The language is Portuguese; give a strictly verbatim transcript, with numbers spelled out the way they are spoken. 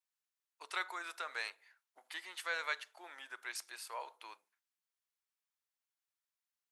Outra coisa também, o que que a gente vai levar de comida para esse pessoal todo?